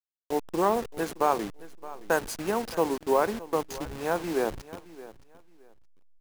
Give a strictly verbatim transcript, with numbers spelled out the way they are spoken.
El crawl és vàlid tant si hi ha un sol usuari com si n'hi ha diversos.